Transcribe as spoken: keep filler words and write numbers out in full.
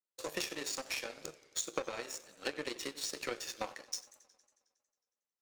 officially sanctioned, supervised and regulated securities markets.